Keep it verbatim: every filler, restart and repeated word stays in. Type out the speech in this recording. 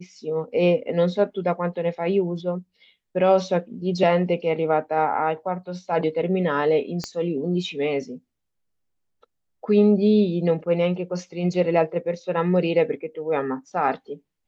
e non so tu da quanto ne fai uso, però so di gente che è arrivata al quarto stadio terminale in soli undici mesi. Quindi non puoi neanche costringere le altre persone a morire perché tu vuoi ammazzarti.